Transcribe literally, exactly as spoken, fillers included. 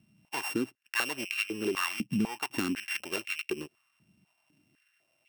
അത് പല വിഭാഗങ്ങളിലായി ലോക ചാമ്പ്യൻഷിപ്പുകൾ നടത്തുന്നു.